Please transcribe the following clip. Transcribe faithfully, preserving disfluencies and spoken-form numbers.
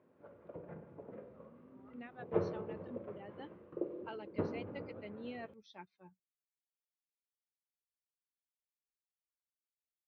Anava a passar una temporada a la caseta que tenia a Russafa.